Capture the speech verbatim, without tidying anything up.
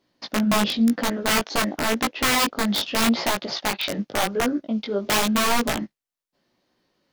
Explanation converts an arbitrary constraint satisfaction problem into a binary one.